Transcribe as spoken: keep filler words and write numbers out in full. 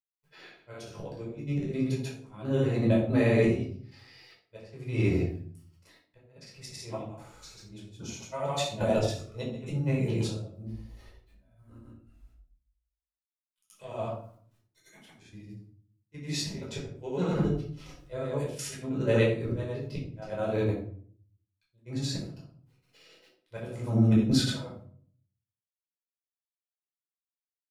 Altså, tror du ikke, vi savnede hinanden øh, i, hvad skal vi, hvad skal vi sige om, skal vi sige, større altså, indlæggelser. Og, skal vi sige, det vi stiller til rådighed, er jo at finde ud af, hvad er det, de er det længselscenter. Hvad er det for nogle mennesker,